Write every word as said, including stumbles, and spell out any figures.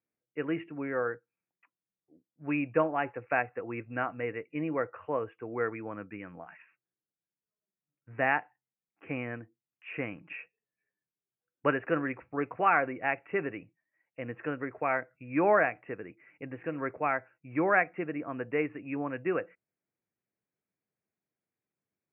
at least we are, we don't like the fact that we've not made it anywhere close to where we want to be in life. That can change. But it's going to re- require the activity, and it's going to require your activity, and it's going to require your activity on the days that you want to do it.